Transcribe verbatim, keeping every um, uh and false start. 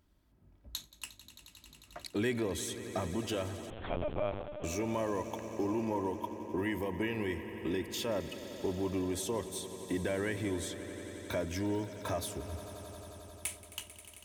Lagos, Abuja, Calabar, Zuma Rock, Olumo Rock, River Benue, Lake Chad, Obudu Resorts, Idare Hills, Kajuro Castle.